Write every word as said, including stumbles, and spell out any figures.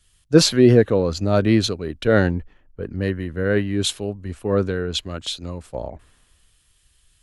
This vehicle is not easily turned, but may be very useful before there is much snowfall.